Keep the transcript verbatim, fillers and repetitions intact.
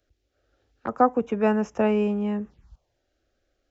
а как у тебя настроение